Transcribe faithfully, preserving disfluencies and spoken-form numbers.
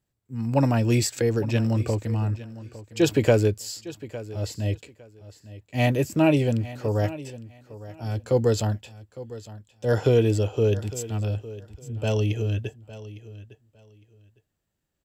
one of my least favorite Gen one Pokemon, just because it's a snake, and it's not even correct. Uh, Cobras aren't. Their hood is a hood. It's not a belly hood.